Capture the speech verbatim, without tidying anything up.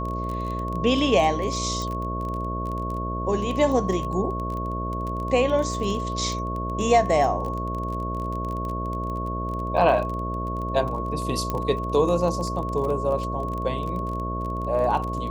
Billie Eilish, Olivia Rodrigo, Taylor Swift e Adele. Cara, é muito difícil, porque todas essas cantoras elas estão bem é, ativas.